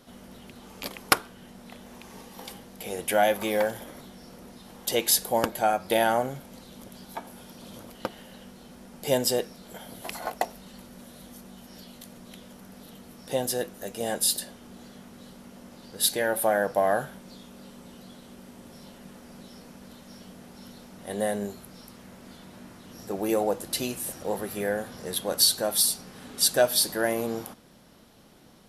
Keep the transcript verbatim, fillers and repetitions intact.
Okay, the drive gear takes the corn cob down, pins it, pins it against the scarifier bar, and then the wheel with the teeth over here is what scuffs scuffs the grain